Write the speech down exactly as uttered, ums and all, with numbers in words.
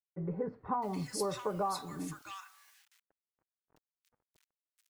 His poems were forgotten.